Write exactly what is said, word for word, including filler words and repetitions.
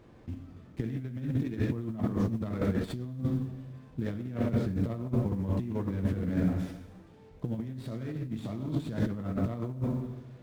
que libremente y después de una profunda regresión le había presentado por motivos de enfermedad. Como bien sabéis, mi salud se ha quebrantado